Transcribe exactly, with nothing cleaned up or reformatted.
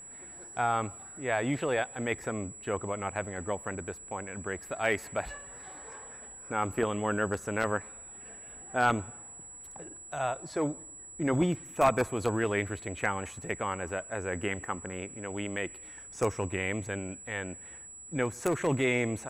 Um, yeah, usually I, I make some joke about not having a girlfriend at this point and it breaks the ice, but now I'm feeling more nervous than ever. Um, uh, so, you know, we thought this was a really interesting challenge to take on as a, as a game company. You know, we make social games, and, and you know, social games